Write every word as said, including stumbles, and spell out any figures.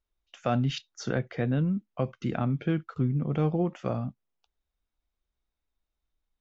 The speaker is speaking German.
war nicht zu erkennen, ob die Ampel grün oder rot war.